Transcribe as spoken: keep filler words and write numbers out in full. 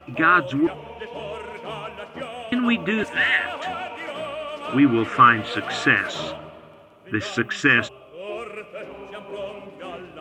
God's word. When we do that, we will find success. This success